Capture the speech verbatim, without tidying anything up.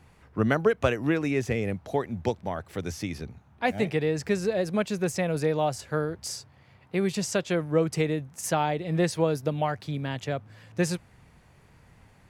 remember it, but it really is a, an important bookmark for the season. I right? think it is, because as much as the San Jose loss hurts, it was just such a rotated side, and this was the marquee matchup. This is